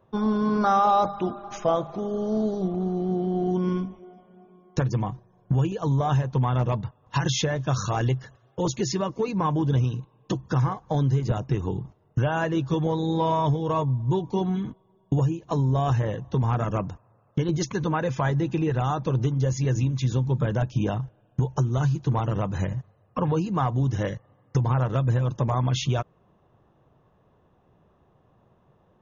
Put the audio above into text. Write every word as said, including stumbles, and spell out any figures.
अन्ना तुफकून। तर्जमा, वही अल्लाह है तुम्हारा रब, हर शय का खालिक, और उसके सिवा कोई माबूद नहीं, तो कहां औंधे जाते हो। ज़ालिकुमुल्लाहु रब्बुकुम, वही अल्लाह है तुम्हारा रब, यानी जिसने तुम्हारे फायदे के लिए रात और दिन जैसी अजीम चीजों को पैदा किया, वो अल्लाह ही तुम्हारा रब है और वही माबूद है, तुम्हारा रब है और तमाम अशिया